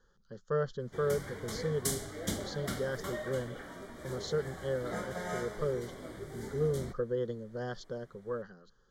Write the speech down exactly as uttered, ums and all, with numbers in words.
I first inferred the vicinity of Saint Ghastly Grim from a certain air of extra repose and gloom pervading a vast stack of warehouses.